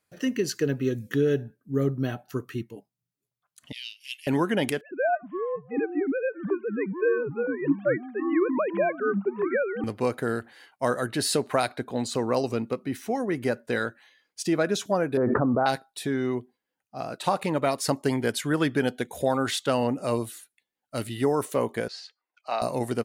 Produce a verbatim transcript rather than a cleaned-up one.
I think is going to be a good roadmap for people. And we're going to get to that in a few minutes, because I think the, the insights that you and Mike Acker put together in the book are, are, are just so practical and so relevant. But before we get there, Steve, I just wanted to come back to uh, talking about something that's really been at the cornerstone of, of your focus uh, over the